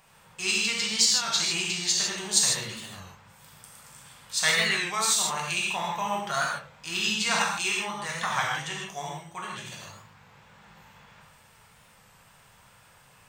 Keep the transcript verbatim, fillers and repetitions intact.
এই যে জিনিসটা আছে এই জিনিসটাকে তুমি সাইডে লিখে নাও। সাইডে লিখবার সময় এই কম্পাউন্ডটা এই যে এর মধ্যে একটা হাইড্রোজেন কম করে লিখে নাও।